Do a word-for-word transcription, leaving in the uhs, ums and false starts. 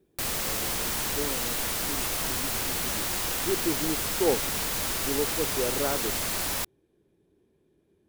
Бути змістов, філософія радості.